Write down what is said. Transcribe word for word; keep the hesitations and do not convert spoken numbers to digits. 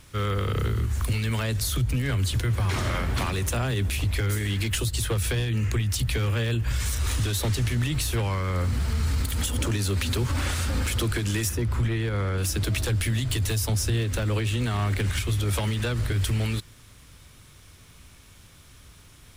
Euh, on aimerait être soutenu un petit peu par, euh, par l'État et puis qu'il y ait quelque chose qui soit fait, une politique euh, réelle de santé publique sur, euh, sur tous les hôpitaux, plutôt que de laisser couler euh, cet hôpital public qui était censé être à l'origine hein, quelque chose de formidable que tout le monde nous